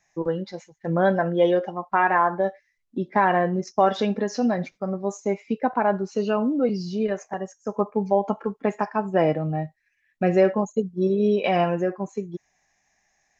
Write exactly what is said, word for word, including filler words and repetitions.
doente essa semana, e aí eu tava parada. E, cara, no esporte é impressionante. Quando você fica parado, seja um, dois dias, parece que seu corpo volta pro, pra estaca zero, né? Mas aí eu consegui, é, mas aí eu consegui.